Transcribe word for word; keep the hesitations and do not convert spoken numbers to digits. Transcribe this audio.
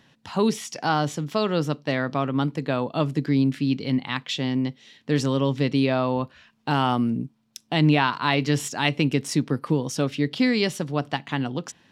post uh, some photos up there about a month ago of the green feed in action. There's a little video. Um, and yeah, I just, I think it's super cool. So if you're curious of what that kind of looks like,